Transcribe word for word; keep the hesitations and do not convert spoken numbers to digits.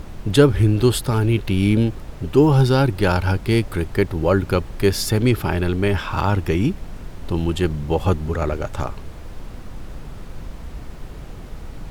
जब हिंदुस्तानी टीम दो हज़ार ग्यारह के क्रिकेट वर्ल्ड कप के सेमीफाइनल में हार गई तो मुझे बहुत बुरा लगा था।